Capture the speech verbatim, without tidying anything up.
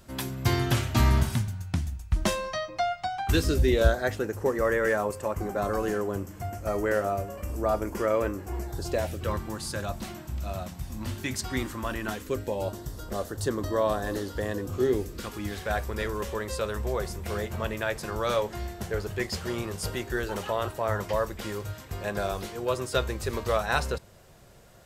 This is the uh, actually the courtyard area I was talking about earlier, when uh, where uh, Robin Crow and the staff of Dark Horse set up uh, big screen for Monday Night Football uh, for Tim McGraw and his band and crew a couple years back when they were recording Southern Voice. And for eight Monday nights in a row, there was a big screen and speakers and a bonfire and a barbecue. And um, it wasn't something Tim McGraw asked us